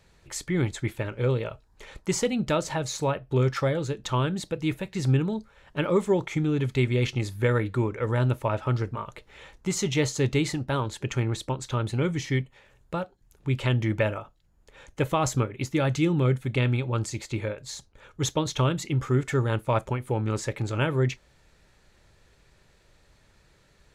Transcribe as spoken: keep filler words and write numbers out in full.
experience we found earlier. This setting does have slight blur trails at times, but the effect is minimal, and overall cumulative deviation is very good, around the five hundred mark. This suggests a decent balance between response times and overshoot, but we can do better. The fast mode is the ideal mode for gaming at one hundred sixty hertz. Response times improve to around five point four milliseconds on average,